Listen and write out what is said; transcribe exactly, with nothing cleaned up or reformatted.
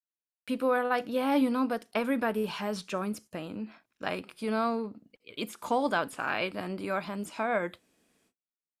people were like, yeah, you know, but everybody has joint pain. Like, you know, it's cold outside and your hands hurt.